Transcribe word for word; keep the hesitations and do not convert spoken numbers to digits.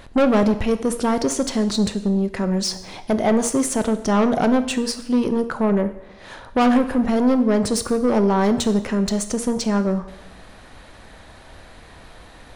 Nobody paid the slightest attention to the newcomers, and Annesley settled down unobtrusively in a corner, while her companion went to scribble a line to the Countess de Santiago.